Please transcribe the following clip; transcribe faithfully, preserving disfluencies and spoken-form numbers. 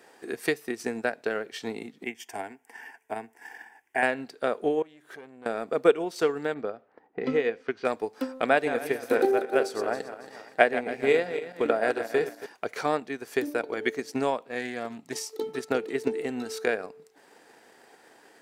The fifth is in that direction each, each time. Um, and uh, or you can, uh, but also remember, here, for example, I'm adding a fifth, that, that, that's all right. Adding it here, would I add a fifth? I can't do the fifth that way because it's not a, um, this, this note isn't in the scale.